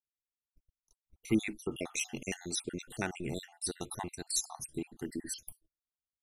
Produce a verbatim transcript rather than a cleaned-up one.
Pre-production ends when the planning ends in the context of being produced.